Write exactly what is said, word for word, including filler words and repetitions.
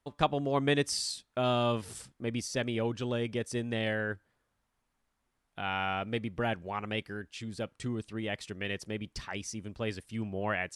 a couple more minutes of maybe Semi Ojeleye gets in there. Uh, maybe Brad Wanamaker chews up two or three extra minutes. Maybe Tice even plays a few more, adds